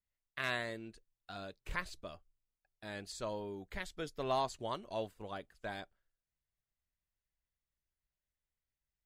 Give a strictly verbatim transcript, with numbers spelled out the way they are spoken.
and uh, Casper. And so Casper's the last one of like that